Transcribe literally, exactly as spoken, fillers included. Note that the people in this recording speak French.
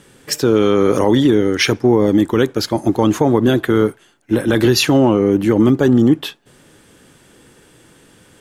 Euh, alors oui, euh, chapeau à mes collègues, parce qu'encore une fois, on voit bien que l'agression euh, dure même pas une minute.